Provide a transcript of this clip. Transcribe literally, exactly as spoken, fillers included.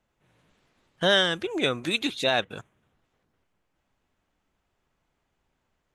Ha, bilmiyorum, büyüdükçe abi.